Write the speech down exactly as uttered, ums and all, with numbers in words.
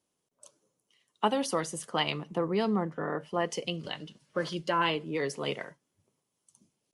Other sources claim the real murderer fled to England, where he died years later.